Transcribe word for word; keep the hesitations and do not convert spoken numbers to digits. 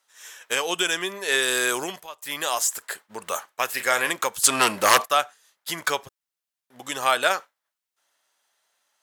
E, o dönemin e, Rum patriğini astık burada. Patrikhanenin kapısının önünde. Hatta kim kapı bugün hala